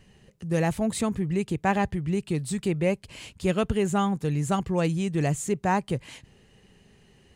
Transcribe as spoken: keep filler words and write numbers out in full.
de la fonction publique et parapublique du Québec qui représente les employés de la C E P A C